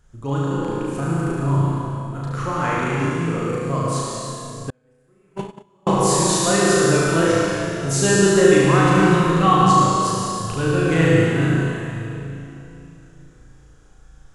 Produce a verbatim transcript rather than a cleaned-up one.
God found the gun and cried in the ear of the gods. There be three gods who slay us for their pleasure, and say that they be mighty